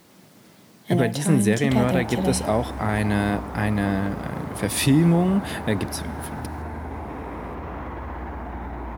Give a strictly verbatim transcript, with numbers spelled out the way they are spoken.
in Über einer diesen tollen Serienmörder gibt es Tete-a-Tete. auch eine eine Verfilmung. Da gibt's